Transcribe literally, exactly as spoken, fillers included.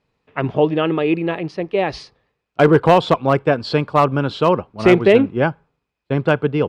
I'm holding on to my eighty-nine cent gas. I recall something like that in Saint Cloud, Minnesota. When Same I was thing? In, yeah. Same type of deal.